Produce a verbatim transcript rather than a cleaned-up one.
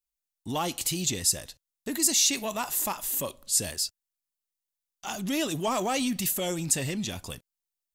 Like T J said. Who gives a shit what that fat fuck says? Uh, really, why, why are you deferring to him, Jacqueline?